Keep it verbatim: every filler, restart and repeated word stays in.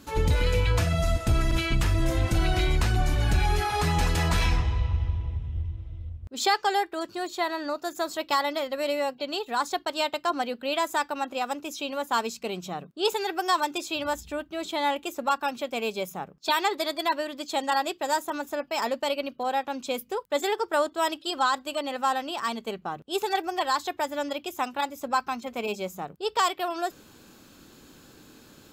విశాఖలో truth news channel నూతన సంవత్సర క్యాలెండర్ ఇరవై ఇరవై ఒకటిని రాష్ట్ర పర్యాటక మరియు క్రీడా శాఖ మంత్రి అవంతి శ్రీనివాస్ ఆవిష్కరించారు. ఈ సందర్భంగా Avanthi Srinivas truth news channel కి శుభాకాంక్షలు తెలియజేశారు. ఛానల్ దినదిన అభివృద్ధి చెందాలని, ప్రజా సమస్యలపై అలుపెరగని పోరాటం చేస్తూ ప్రజలకు ప్రభుత్వానికి వారధిగా నిలవాలని ఆయన తెలిపారు. ఈ సందర్భంగా రాష్ట్ర ప్రజలందరికీ సంక్రాంతి శుభాకాంక్షలు తెలియజేశారు. ఈ కార్యక్రమంలో